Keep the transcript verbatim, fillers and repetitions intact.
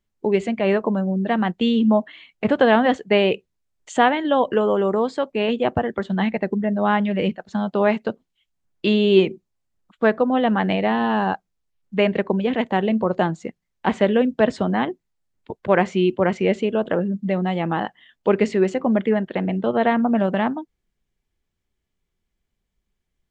hubiesen caído como en un dramatismo. Esto trataron de, de- ¿saben lo, lo doloroso que es ya para el personaje que está cumpliendo años, le está pasando todo esto? Y fue como la manera de, entre comillas, restarle importancia, hacerlo impersonal, po- por así, por así decirlo, a través de una llamada. Porque si hubiese convertido en tremendo drama, melodrama,